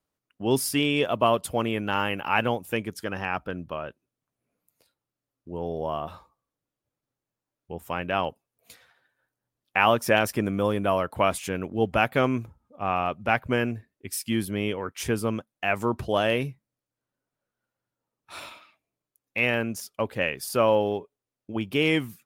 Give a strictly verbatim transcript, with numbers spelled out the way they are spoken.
we'll see about twenty and nine. I don't think it's going to happen, but we'll uh, we'll find out. Alex asking the million dollar question: will Beckham, uh, Beckman, excuse me, or Chisholm ever play? And okay, so we gave